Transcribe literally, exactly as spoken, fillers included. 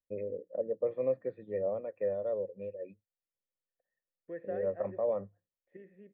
Eh, había personas que se llegaban a quedar a dormir ahí, Pues hay, eh, haz de, acampaban. sí, sí, sí,